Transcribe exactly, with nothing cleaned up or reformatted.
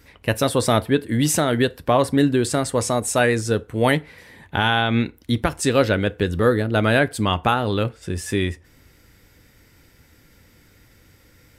quatre cent soixante-huit, huit cent huit passes, mille deux cent soixante-seize points. Euh, il partira jamais de Pittsburgh. Hein. De la manière que tu m'en parles, là, c'est... c'est...